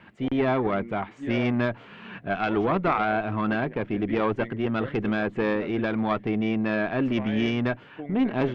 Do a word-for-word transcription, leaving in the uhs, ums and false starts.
وتحسين الوضع هناك في ليبيا وتقديم الخدمات إلى المواطنين الليبيين من أجل